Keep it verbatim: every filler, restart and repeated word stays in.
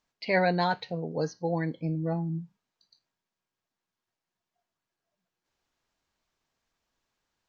Terranato was born in Rome.